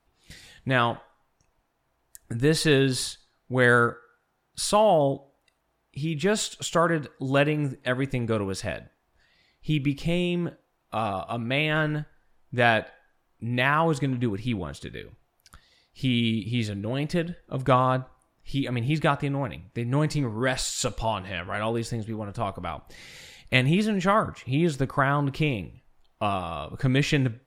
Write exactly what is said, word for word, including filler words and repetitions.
Now, this is where Saul, he just started letting everything go to his head. He became uh, a man that now is going to do what he wants to do. He he's anointed of God. He, I mean, he's got the anointing. The anointing rests upon him, right? All these things we want to talk about. And he's in charge. He is the crowned king, uh, commissioned